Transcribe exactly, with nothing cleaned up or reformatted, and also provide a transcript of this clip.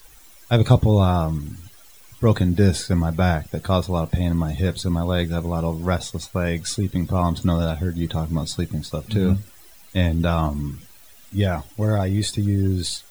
I have a couple um, broken discs in my back that cause a lot of pain in my hips and my legs. I have a lot of restless legs, sleeping problems. I know that I heard you talking about sleeping stuff too. Mm-hmm. And um, yeah, where I used to use